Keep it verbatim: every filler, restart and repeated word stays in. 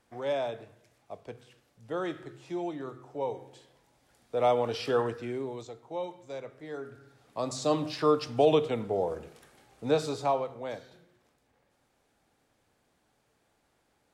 read a pe- very peculiar quote that I want to share with you. It was a quote that appeared on some church bulletin board. And this is how it went.